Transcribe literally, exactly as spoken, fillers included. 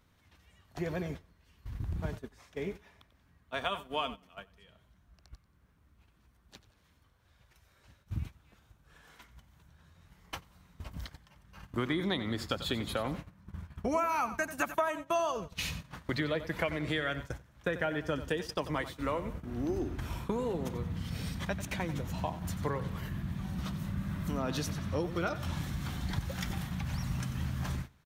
Do you have any plan to escape? I have one idea. Good evening, Mister Ching Chong. Wow, that is a fine bulge! Would you like to come in here and take a little taste of my schlong? Ooh. Ooh, that's kind of hot, bro. Uh, just open up.